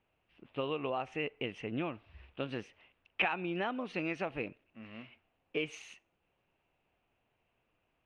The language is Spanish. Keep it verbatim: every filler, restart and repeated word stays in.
todo lo hace el Señor. Entonces, caminamos en esa fe. Uh-huh. Es